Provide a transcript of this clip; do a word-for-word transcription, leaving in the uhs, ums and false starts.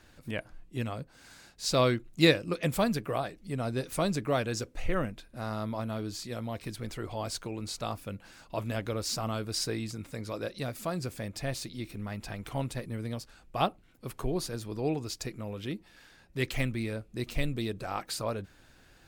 Yeah. You know, so yeah, look, and phones are great. You know, the phones are great as a parent. Um, I know as, you know, my kids went through high school and stuff, and I've now got a son overseas and things like that. You know, phones are fantastic. You can maintain contact and everything else. But of course, as with all of this technology, there can be a, there can be a dark side.